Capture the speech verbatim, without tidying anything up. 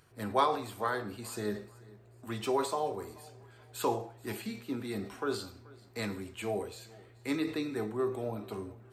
And while he's writing, he said, rejoice always. So if he can be in prison and rejoice, anything that we're going through,